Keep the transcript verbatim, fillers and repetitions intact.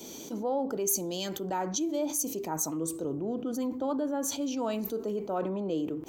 Levou o crescimento da diversificação dos produtos em todas as regiões do território mineiro,